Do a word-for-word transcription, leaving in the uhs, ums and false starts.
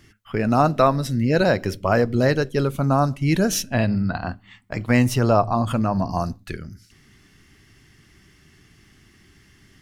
Goeienaand dames en here, ek is baie bly dat julle vanaand hier is en uh, ek wens julle 'n aangename aand toe.